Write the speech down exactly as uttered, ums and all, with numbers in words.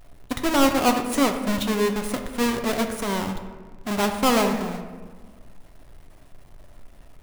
It will either of itself make you either set free or exiled, and I follow her.